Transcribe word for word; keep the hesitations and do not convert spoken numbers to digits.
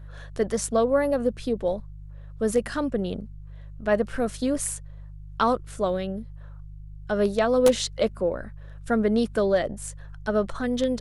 that this lowering of the pupil was accompanied by the profuse outflowing of a yellowish ichor from beneath the lids of a pungent